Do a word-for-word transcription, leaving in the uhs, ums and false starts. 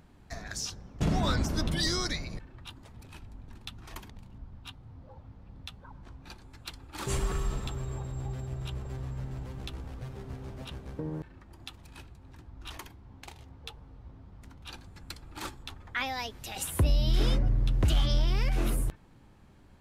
Ass. One's the beauty. I like to sing.